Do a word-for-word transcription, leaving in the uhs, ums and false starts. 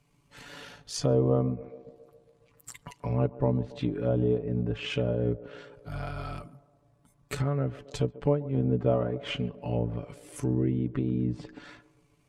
So um, I promised you earlier in the show uh, kind of to point you in the direction of freebies